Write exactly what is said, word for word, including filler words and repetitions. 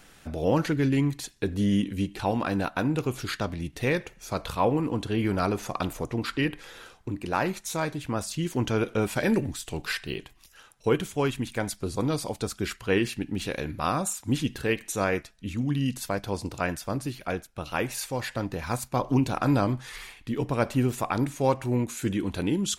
Branche gelingt, die wie kaum eine andere für Stabilität, Vertrauen und regionale Verantwortung steht und gleichzeitig massiv unter äh, Veränderungsdruck steht. Heute freue ich mich ganz besonders auf das Gespräch mit Michael Maas. Michi trägt seit Juli zweitausenddreiundzwanzig als Bereichsvorstand der Haspa unter anderem die operative Verantwortung für die Unternehmenskultur